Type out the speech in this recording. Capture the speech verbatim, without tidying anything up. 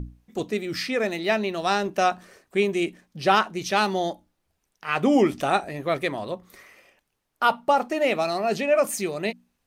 potevi uscire negli anni novanta, quindi già diciamo adulta in qualche modo, appartenevano a una generazione